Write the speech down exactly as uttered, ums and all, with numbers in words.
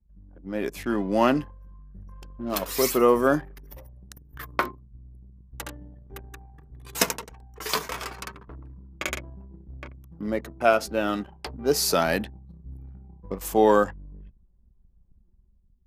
I've made it through one. Now I'll flip it over. Make a pass down this side before